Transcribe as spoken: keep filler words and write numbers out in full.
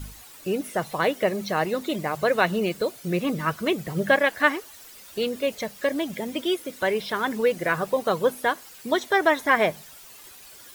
इन सफाई कर्मचारियों की लापरवाही ने तो मेरे नाक में दम कर रखा है। इनके चक्कर में गंदगी से परेशान हुए ग्राहकों का गुस्सा मुझ पर बरसा है।